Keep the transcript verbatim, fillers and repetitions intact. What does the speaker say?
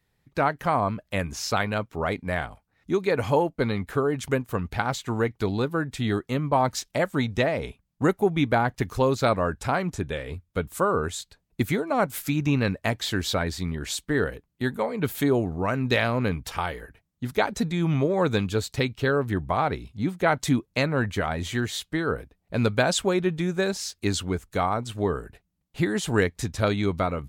dot com and sign up right now. You'll get hope and encouragement from Pastor Rick delivered to your inbox every day. Rick will be back to close out our time today, but first, if you're not feeding and exercising your spirit, you're going to feel run down and tired. You've got to do more than just take care of your body. You've got to energize your spirit. And the best way to do this is with God's Word. Here's Rick to tell you about a